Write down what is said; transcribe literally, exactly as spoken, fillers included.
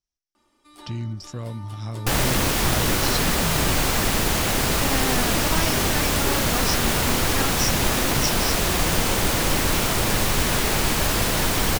Team from Hawaii.